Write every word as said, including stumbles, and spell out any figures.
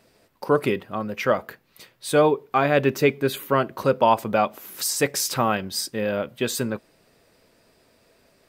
crooked on the truck. So I had to take this front clip off about six times uh, just in the